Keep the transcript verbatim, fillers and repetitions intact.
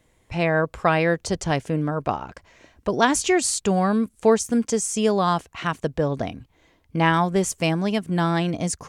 pair prior to Typhoon Merbok. But last year's storm forced them to seal off half the building. Now this family of nine is